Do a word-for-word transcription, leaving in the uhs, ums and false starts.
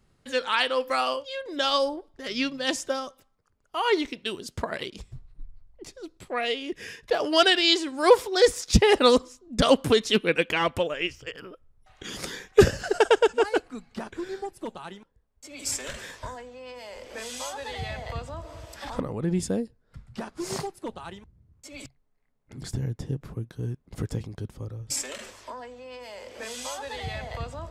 As an idol, bro, you know that you messed up. All you can do is pray. Just pray that one of these ruthless channels don't put you in a compilation. Hold on, what did he say? Is there a tip for good for taking good photos?